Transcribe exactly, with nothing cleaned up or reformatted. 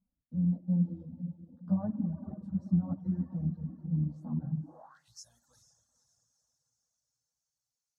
in a garden which was not irrigated in the summer. Exactly.